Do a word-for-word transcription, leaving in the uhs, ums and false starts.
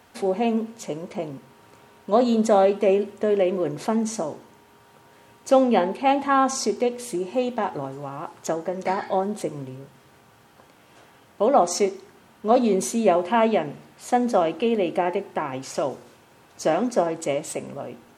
父兄請聽，我現在對對你們分訴。眾人聽他說的是希伯來話，就更加安靜了。保羅說：我原是猶太人，生在基利家的大數，長在這城裏，